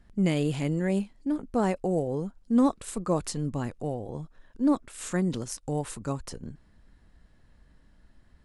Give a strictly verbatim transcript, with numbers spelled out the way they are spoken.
Nay, Henry, not by all, not forgotten by all, not friendless or forgotten.